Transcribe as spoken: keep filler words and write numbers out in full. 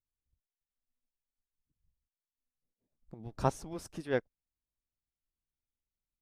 뭐 가스보스키즈야.